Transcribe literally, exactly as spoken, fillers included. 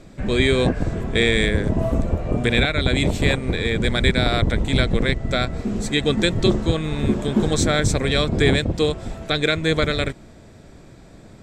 podido eh, venerar a la Virgen eh, de manera tranquila, correcta. Así que contentos con, con cómo se ha desarrollado este evento tan grande para la región.